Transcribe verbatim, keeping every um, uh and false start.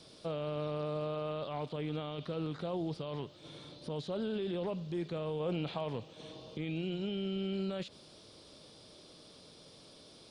أعطيناك الكوثر فصل لربك وانحر إن